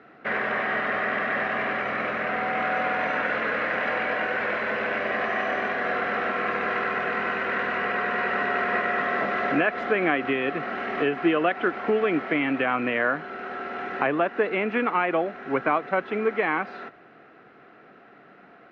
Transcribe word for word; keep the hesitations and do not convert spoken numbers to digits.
Next thing I did is the electric cooling fan down there. I let the engine idle without touching the gas.